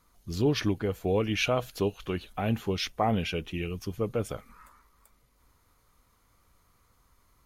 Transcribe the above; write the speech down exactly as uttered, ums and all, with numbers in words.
So schlug er vor, die Schafzucht durch Einfuhr spanischer Tiere zu verbessern.